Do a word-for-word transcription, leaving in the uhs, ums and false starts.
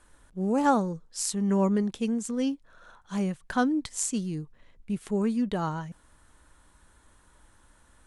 "Well, Sir Norman Kingsley, I have come to see you before you die."